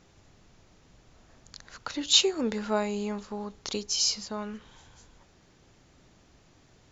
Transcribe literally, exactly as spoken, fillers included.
включи убивая еву третий сезон